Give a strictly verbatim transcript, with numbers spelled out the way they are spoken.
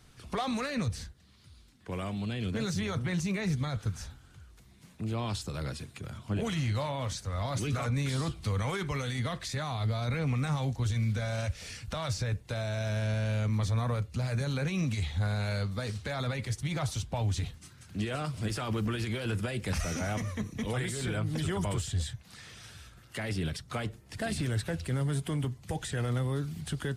Pole ammu näinud? Pole ammu näinud. Millal sa viivad meil siin käisid, mäletad? Oli aasta tagasi äkki või? Oli ka aasta või? Aasta läheb nii ruttu. No võib-olla oli kaks jaa, aga rõõm on näha Uku sind taas, et ma saan aru, et lähed jälle ringi peale väikest vigastuspausi. Jah, ei saa võib-olla isegi öelda, et väikest, aga jah, oli küll jah. Mis juhtus siis? Käsi läks katki. Käsi läks katki, noh, see tundub poksijale nagu siuke